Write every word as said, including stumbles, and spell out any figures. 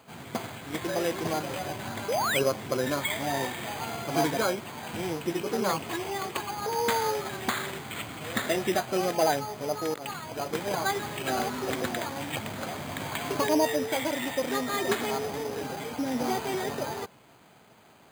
Dito pala ito na. Ay, wat pala na. Oo. Patulig na eh. Hmm, titikutin na. Ayun, tidaktal na balay. Wala po. Gabi na yan. Baka mapagsagar dito rin.